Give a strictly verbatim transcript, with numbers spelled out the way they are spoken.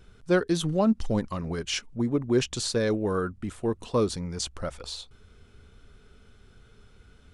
There is one point on which we would wish to say a word before closing this preface.